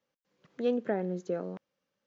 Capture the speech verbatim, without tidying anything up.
Я неправильно сделала.